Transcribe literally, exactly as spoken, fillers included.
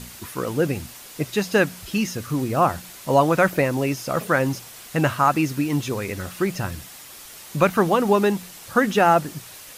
for a living. It's just a piece of who we are, along with our families, our friends, and the hobbies we enjoy in our free time. But for one woman, her job